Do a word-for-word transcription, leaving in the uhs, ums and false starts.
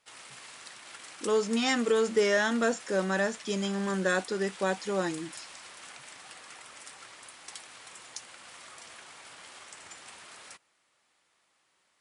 Los miembros de ambas cámaras tienen un mandato de cuatro años.